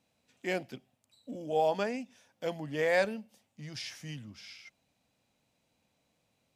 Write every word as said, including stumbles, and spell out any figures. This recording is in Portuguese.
entre o homem, a mulher e os filhos.